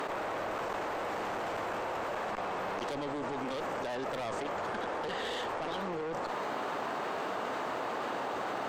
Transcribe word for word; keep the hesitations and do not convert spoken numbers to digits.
Hindi ka mabubugnot dahil traffic. Parang road.